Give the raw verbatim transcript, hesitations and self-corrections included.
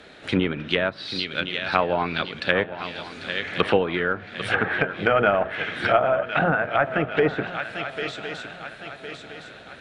Can you even guess, Can you even guess how long that would take? How long take? The full year? The full year. No, no. Uh, I think basic. I think basic. I think basic.